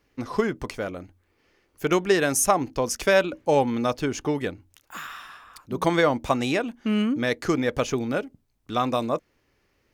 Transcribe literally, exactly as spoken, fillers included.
sju på kvällen. För då blir det en samtalskväll om naturskogen. Då kommer vi ha en panel mm. med kunniga personer, bland annat.